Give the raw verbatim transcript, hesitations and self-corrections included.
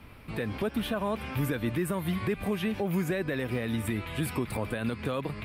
Poitou-Charentes, vous avez des envies, des projets, on vous aide à les réaliser. Jusqu'au trente et un octobre,